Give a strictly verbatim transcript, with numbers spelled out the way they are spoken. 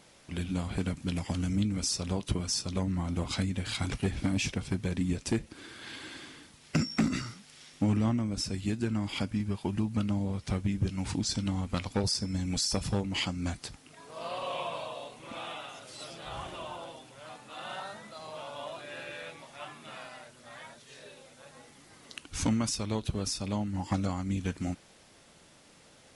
لله رب العالمین و الصلاة و السلام علی خیر خلقه و اشرف بریته مولانا و سیدنا حبیب قلوبنا و طبیب نفوسنا ابوالقاسم مصطفی محمد. ثم الصلاة و السلام علی امیر المؤمنین